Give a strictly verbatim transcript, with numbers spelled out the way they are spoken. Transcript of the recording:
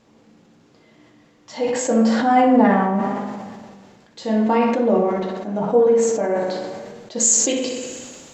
Take some time now to invite the Lord and the Holy Spirit to speak